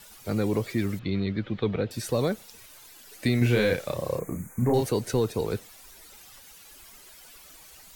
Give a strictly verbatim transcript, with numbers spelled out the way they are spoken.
na neurochirurgii niekde tuto v Bratislave. S tým, že uh, bolo cel, celotelové.